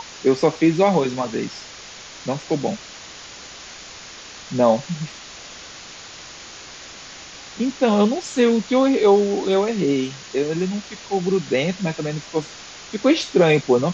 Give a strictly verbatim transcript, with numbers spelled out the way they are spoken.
Eu só fiz o arroz uma vez. Não ficou bom. Não. Então, eu não sei o que eu, eu, eu errei. Eu- ele não ficou grudento, mas também não ficou. Ficou estranho, pô. Não